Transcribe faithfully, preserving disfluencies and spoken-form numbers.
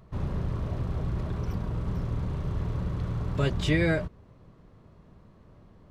But you're